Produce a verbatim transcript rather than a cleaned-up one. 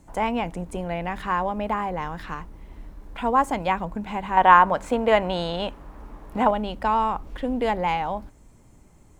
แจ้งอย่างจริงๆเลยนะคะว่าไม่ได้แล้วค่ะเพราะว่าสัญญาของคุณแพรธาราหมดสิ้นเดือนนี้แล้ววันนี้ก็ครึ่งเดือนแล้ว